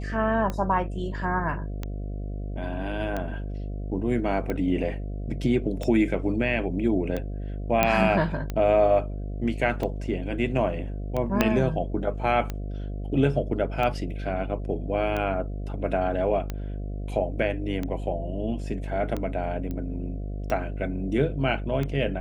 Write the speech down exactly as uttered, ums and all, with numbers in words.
ค่ะสบายดีค่ะอ่าคุณนุ้ยมาพอดีเลยเมื่อกี้ผมคุยกับคุณแม่ผมอยู่เลยว่าเอ่อมีการถกเถียงกันนิดหน่อยว่าอ่ในเรื่องของาคุณภาพเรื่องของคุณภาพสินค้าครับผมว่าธรรมดาแล้วอ่ะของแบรนด์เนมกับของสินค้าธรรมดาเนี่ยมันต่างกันเยอะมากน้อยแค่ไหน